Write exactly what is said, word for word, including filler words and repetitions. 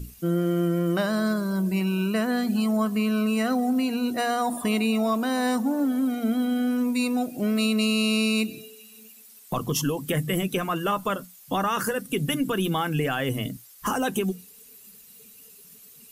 بالله وباليوم الآخر وما هم बिमुमिनीन। और कुछ लोग कहते हैं कि हम अल्लाह पर और आखिरत के दिन पर ईमान ले आए हैं, हालांकि वो